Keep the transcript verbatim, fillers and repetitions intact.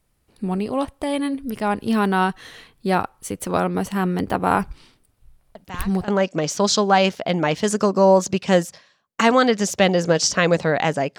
moniulotteinen, mikä on ihanaa, ja sitten se voi olla myös hämmentävää. Back on like my social life and my physical goals because I wanted to spend as much time with her as I